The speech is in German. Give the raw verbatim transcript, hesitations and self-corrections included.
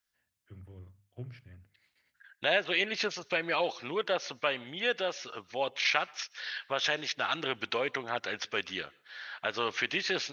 irgendwo rumstehen. Naja, so ähnlich ist es bei mir auch. Nur, dass bei mir das Wort Schatz wahrscheinlich eine andere Bedeutung hat als bei dir. Also für dich ist